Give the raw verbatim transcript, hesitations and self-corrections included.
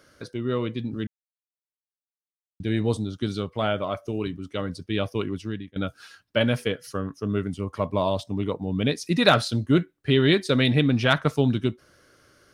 let's be real, it didn't really do. He wasn't as good as a player that I thought he was going to be. I thought he was really going to benefit from, from moving to a club like Arsenal. We got more minutes. He did have some good periods. I mean, him and Xhaka formed a good